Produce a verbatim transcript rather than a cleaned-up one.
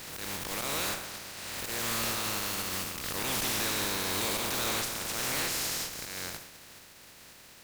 temporada, eh, l'últim de l'última de les